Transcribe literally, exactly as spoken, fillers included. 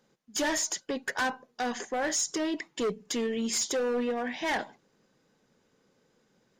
Just pick up a first aid kit to restore your health.